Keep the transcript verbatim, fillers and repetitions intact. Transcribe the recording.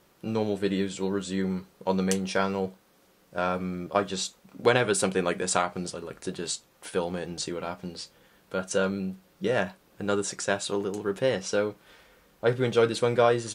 normal videos will resume on the main channel. Um, I just, whenever something like this happens, I like to just film it and see what happens. But um, yeah, another successful little repair. So I hope you enjoyed this one, guys.